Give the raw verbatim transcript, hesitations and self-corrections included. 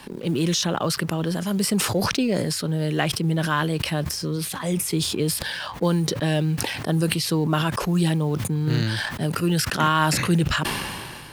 im Edelstahl ausgebaut ist, einfach ein bisschen fruchtiger ist, so eine leichte Mineralik hat, so salzig ist und ähm, dann wirklich so Maracuja-Noten, mhm. äh, grünes Gras, grüne Papp.